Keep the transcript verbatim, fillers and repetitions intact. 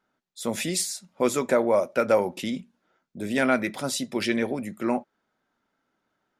Son fils, Hosokawa Tadaoki, devient l'un des principaux généraux du clan.